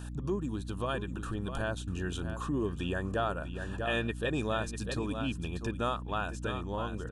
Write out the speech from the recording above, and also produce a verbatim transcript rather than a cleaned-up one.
The booty was divided between the passengers and crew of the Jangada, and if any lasted till the evening, it did not last any longer.